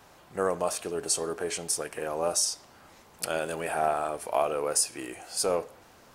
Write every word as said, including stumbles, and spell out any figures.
neuromuscular disorder patients like A L S, and then we have auto S V. So